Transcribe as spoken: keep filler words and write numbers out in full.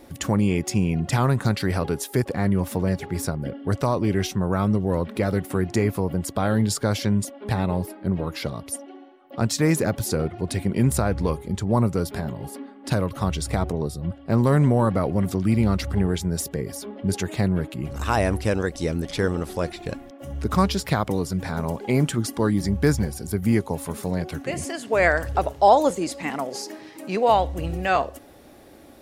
of twenty eighteen, Town and Country held its fifth annual Philanthropy Summit, where thought leaders from around the world gathered for a day full of inspiring discussions, panels, and workshops. On today's episode, we'll take an inside look into one of those panels, titled Conscious Capitalism, and learn more about one of the leading entrepreneurs in this space, Mister Ken Rickey. Hi, I'm Ken Rickey. I'm the chairman of FlexJet. The Conscious Capitalism panel aimed to explore using business as a vehicle for philanthropy. This is where, of all of these panels, you all, we know,